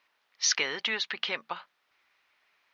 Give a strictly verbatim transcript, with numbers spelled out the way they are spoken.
Skadedyrsbekæmper